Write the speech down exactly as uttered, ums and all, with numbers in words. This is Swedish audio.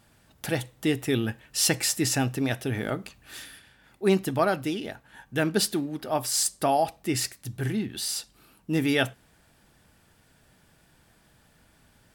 trettio till sextio centimeter hög. Och inte bara det, den bestod av statiskt brus. Ni vet,